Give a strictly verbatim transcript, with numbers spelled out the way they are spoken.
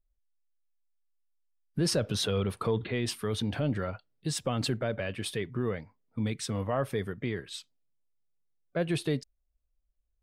This episode of Cold Case Frozen Tundra is sponsored by Badger State Brewing, who makes some of our favorite beers. Badger State's